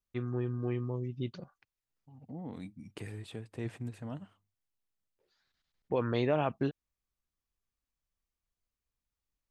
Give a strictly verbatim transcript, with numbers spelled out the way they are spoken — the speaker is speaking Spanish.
muy, muy, muy movidito. Uy, ¿qué has hecho este fin de semana? Pues me he ido a la playa